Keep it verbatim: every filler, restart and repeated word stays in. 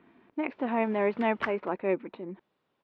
Next to home there is no place like Overton.